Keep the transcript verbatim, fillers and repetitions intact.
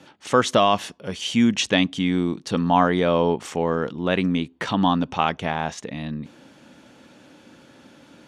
First off, a huge thank you to Mario for letting me come on the podcast and